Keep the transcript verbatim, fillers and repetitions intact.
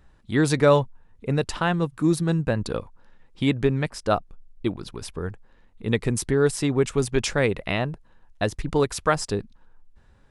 Years ago, in the time of Guzman Bento, he had been mixed up, it was whispered, in a conspiracy which was betrayed and, as people expressed it,